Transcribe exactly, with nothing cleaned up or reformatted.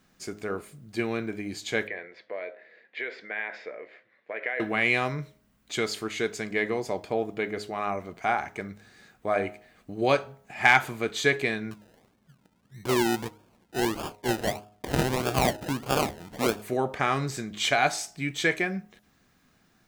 that they're doing to these chickens, but just massive. Like, I weigh them just for shits and giggles. I'll pull the biggest one out of a pack, and like, what half of a chicken boob is, is a one and a half, two pounds. Like four pounds in chest, you chicken?